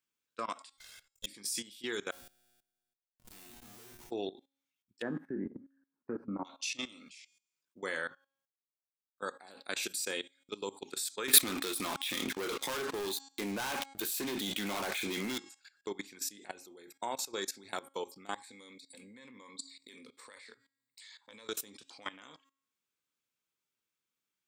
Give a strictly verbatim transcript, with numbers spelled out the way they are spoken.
dot, you can see here that the local density does not change, where, or I should say, the local displacement does not change, where the particles in that vicinity do not actually move. But we can see as the wave oscillates, we have both maximums and minimums in the pressure. Another thing to point out